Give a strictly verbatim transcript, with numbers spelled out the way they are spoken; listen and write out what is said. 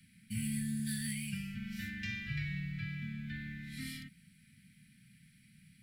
in life.